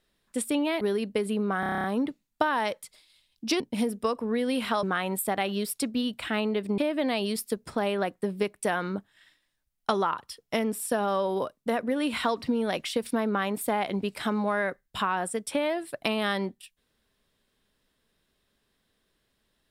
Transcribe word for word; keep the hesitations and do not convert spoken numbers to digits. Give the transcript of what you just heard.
practicing it, really busy mind, but just his book really helped mindset. I used to be kind of negative and I used to play like the victim a lot. And so that really helped me like shift my mindset and become more positive. And